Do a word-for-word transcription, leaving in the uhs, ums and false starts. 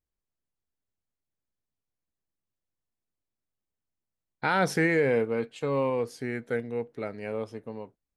Ah, sí, eh, de hecho sí tengo planeado así como